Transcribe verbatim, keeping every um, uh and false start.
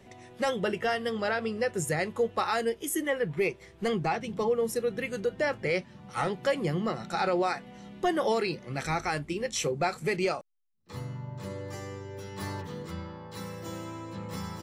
Nang balikan ng maraming netizen kung paano isinelebrate ng dating Pangulong si Rodrigo Duterte ang kanyang mga kaarawan. Panoorin ang nakakaanting at showback video.